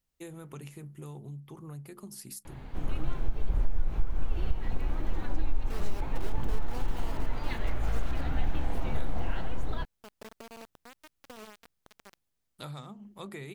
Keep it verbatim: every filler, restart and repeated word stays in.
Dime, por ejemplo, un turno, ¿en qué consiste? Ya. Ajá, ok.